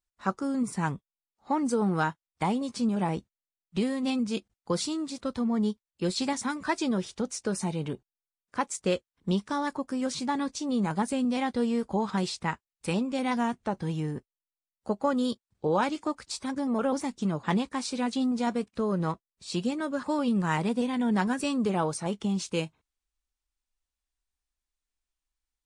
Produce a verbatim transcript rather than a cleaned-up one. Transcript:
白雲山、本尊は大日如来、龍念寺、御神寺とともに吉田三家寺の一つとされる。かつて三河国吉田の地に長禅寺という荒廃した禅寺があったという。ここに尾張国知多郡諸崎の羽頭神社別当の重信法院があれ寺の長禅寺を再建して、